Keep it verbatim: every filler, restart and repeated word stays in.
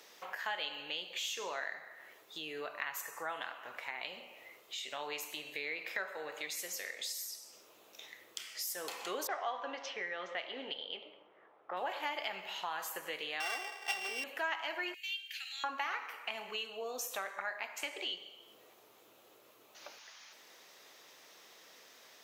Cutting, make sure you ask a grown-up, okay? You should always be very careful with your scissors. So those are all the materials that you need. Go ahead and pause the video, and when you've got everything, come on back and we will start our activity.